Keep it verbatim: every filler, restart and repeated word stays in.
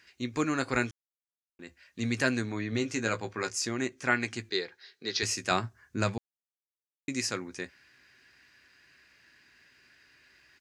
Impone una quarantena limitando i movimenti della popolazione tranne che per necessità, lavoro e di salute.